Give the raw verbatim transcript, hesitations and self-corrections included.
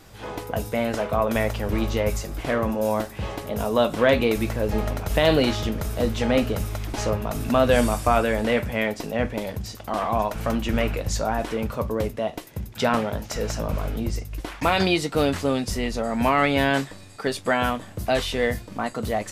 like bands like All American Rejects and Paramore. And I love reggae because, you know, my family is Jama Jamaican. So my mother and my father and their parents and their parents are all from Jamaica. So I have to incorporate that genre into some of my music. My musical influences are Omarion, Chris Brown, Usher, Michael Jackson.